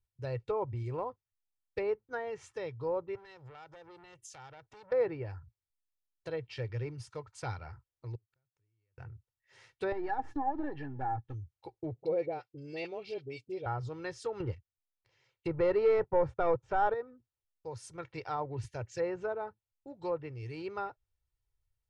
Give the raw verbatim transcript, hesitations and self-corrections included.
da je to bilo petnaeste godine vladavine cara Tiberija, trećeg rimskog cara. Luka tri jedan. To je jasno određen datum u kojega ne može biti razumne sumnje. Tiberije je postao carem po smrti Augusta Cezara u godini Rima